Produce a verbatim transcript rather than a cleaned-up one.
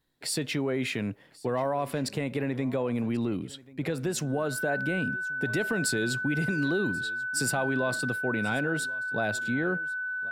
situation where our offense can't get anything going and we lose, because this was that game. The difference is we didn't lose. This is how we lost to the forty-niners last year.